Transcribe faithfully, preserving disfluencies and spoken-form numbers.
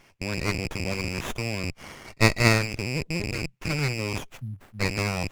weren't able to weather the storm. And, and during those, right now,